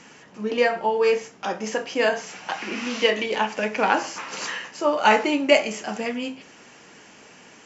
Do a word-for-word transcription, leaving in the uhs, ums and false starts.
William always uh, disappears immediately after class. So I think that is a very